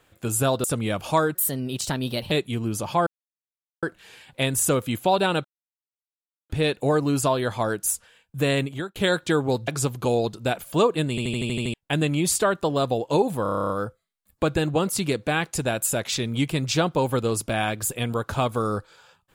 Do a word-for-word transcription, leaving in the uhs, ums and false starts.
The Zelda system, you have hearts, and each time you get hit, you lose a heart. And so if you fall down a pit or lose all your hearts, then your character will bags of gold that float in the, and then you start the level over. But then once you get back to that section, you can jump over those bags and recover